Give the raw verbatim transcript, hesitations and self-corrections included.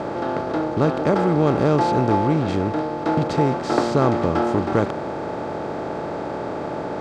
Like everyone else in the region, he takes samba for breakfast.